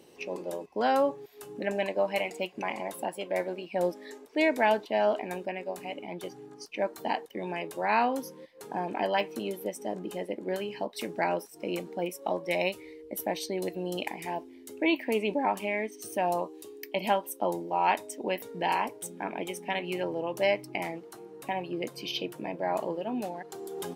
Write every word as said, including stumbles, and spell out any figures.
natural little glow. Then I'm going to go ahead and take my Anastasia Beverly Hills Clear Brow Gel, and I'm going to go ahead and just stroke that through my brows. Um, I like to use this stuff because it really helps your brows stay in place all day, especially with me. I have pretty crazy brow hairs, so it helps a lot with that. Um, I just kind of use a little bit and kind of use it to shape my brow a little more.